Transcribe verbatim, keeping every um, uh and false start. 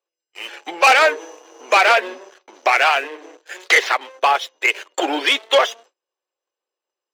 Varal, varal, varal, que zampaste crudito as